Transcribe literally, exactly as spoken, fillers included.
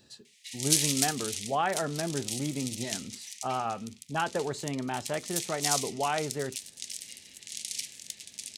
losing members. Why are members leaving gyms? Um, not that we're seeing a mass exodus right now, but why is there